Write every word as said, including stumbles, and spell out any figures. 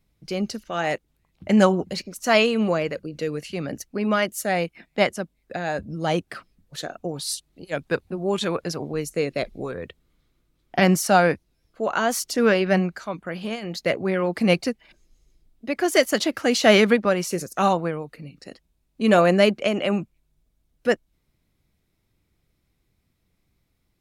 identify it in the same way that we do with humans. We might say that's a uh, lake water, or, you know, but the water is always there, that word. And so for us to even comprehend that we're all connected, because it's such a cliche, everybody says it's, oh, we're all connected, you know, and they, and, and, but